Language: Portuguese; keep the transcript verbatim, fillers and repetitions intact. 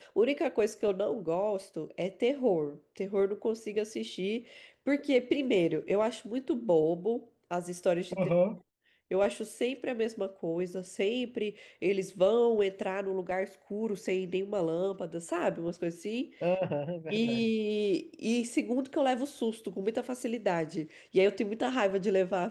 A única coisa que eu não gosto é terror. Terror não consigo assistir, porque, primeiro, eu acho muito bobo as histórias de terror. Aham. Eu acho sempre a mesma coisa, sempre eles vão entrar num lugar escuro sem nenhuma lâmpada, sabe? Umas coisas assim. Aham, é verdade. E, e segundo, que eu levo susto com muita facilidade. E aí eu tenho muita raiva de levar